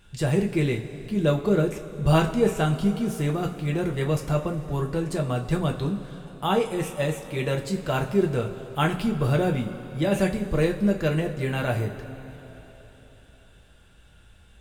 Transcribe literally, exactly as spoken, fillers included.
जाहीर केले की लवकरच भारतीय सांख्यिकी सेवा केडर व्यवस्थापन पोर्टलच्या माध्यमातून आय एस एस केडरची कारकीर्द आणखी बहरावी यासाठी प्रयत्न करण्यात येणार आहेत.